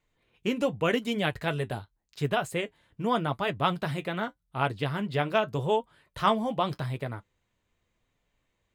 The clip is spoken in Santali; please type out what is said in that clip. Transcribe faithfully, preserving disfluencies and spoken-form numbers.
ᱤᱧ ᱫᱚ ᱵᱟᱹᱲᱤᱡ ᱤᱧ ᱟᱴᱠᱟᱨ ᱞᱮᱫᱟ ᱪᱮᱫᱟᱜ ᱥᱮ ᱱᱚᱶᱟ ᱱᱟᱯᱟᱭ ᱵᱟᱝ ᱛᱟᱦᱮᱸ ᱠᱟᱱᱟ ᱟᱨ ᱡᱟᱦᱟᱱ ᱡᱟᱸᱜᱟ ᱫᱚᱦᱚ ᱴᱷᱟᱶ ᱦᱚᱸ ᱵᱟᱝ ᱛᱟᱦᱮᱸ ᱠᱟᱱᱟ ᱾